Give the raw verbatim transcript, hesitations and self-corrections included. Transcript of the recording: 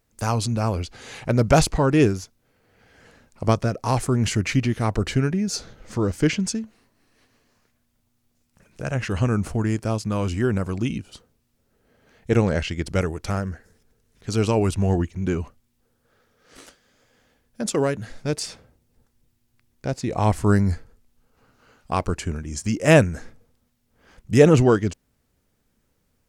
one thousand dollars. And the best part is about that offering strategic opportunities for efficiency, that extra one hundred forty-eight thousand dollars a year never leaves. It only actually gets better with time because there's always more we can do. And so, right, that's that's the offering opportunities. The N. The N is where it gets